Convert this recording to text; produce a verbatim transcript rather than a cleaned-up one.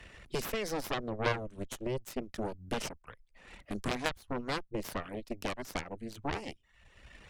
He seizes on the road which leads him to a bishopric, and perhaps will not be sorry to get us out of his way.